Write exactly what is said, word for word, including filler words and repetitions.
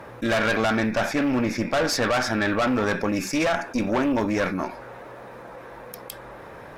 La reglamentación municipal se basa en el bando de policía y buen gobierno.